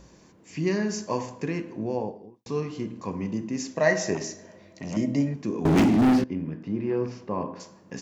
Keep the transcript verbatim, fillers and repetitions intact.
Fears of trade war also hit commodities prices, leading to a weakness in material stocks,